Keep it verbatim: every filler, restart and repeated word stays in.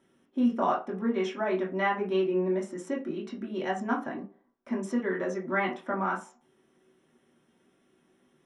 He thought the British right of navigating the Mississippi to be as nothing, considered as a grant from us.